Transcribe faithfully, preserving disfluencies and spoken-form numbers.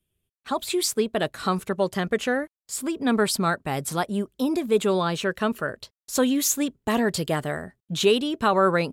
Helps you sleep at a comfortable temperature? Sleep Number smart beds let you individualize your comfort, so you sleep better together. J D Power ranked